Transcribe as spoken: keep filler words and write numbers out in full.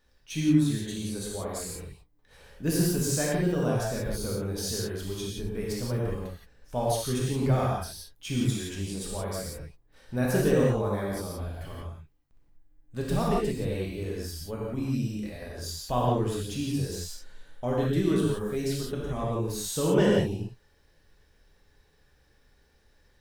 Choose your Jesus wisely. This is the second to the last episode in this series, which has been based on my book, False Christian Gods, Choose Your Jesus Wisely. And that's available on Amazon dot com. The topic today is what we, as followers of Jesus, are to do as we're faced with the problem of so many